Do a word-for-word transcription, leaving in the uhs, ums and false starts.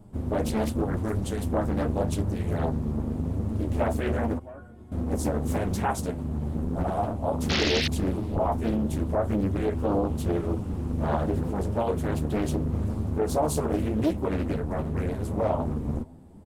by transport emergency chase park and have lunch at the, um, the cafe around the park. It's a fantastic uh, alternative to walking, to parking your vehicle, to uh, different forms of public transportation. But it's also a unique way to get around the ring as well.